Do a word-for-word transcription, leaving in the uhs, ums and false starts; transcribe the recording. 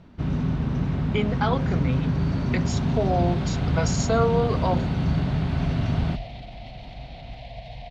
In alchemy, it's called the soul of